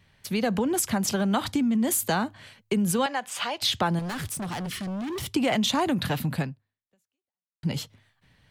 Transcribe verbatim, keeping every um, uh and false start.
Weder Bundeskanzlerin noch die Minister in so einer Zeitspanne nachts noch eine vernünftige Entscheidung treffen können. Nicht.